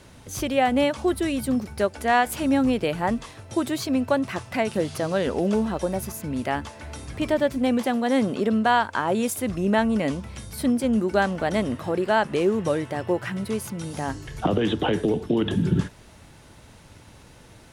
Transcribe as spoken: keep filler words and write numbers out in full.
시리아 내 호주 이중 국적자 세 명에 대한 호주 시민권 박탈 결정을 옹호하고 나섰습니다. 피터 더튼 내무장관은 이른바 아이에스 미망인은 순진 무감과는 거리가 매우 멀다고 강조했습니다.